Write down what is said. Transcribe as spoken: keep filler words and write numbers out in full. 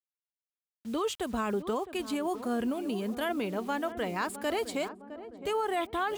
દુષ્ટ ભાડૂતો કે જેઓ ઘરનું નિયંત્રણ મેળવવાનો પ્રયાસ કરે છે, તેઓ રહેઠાણ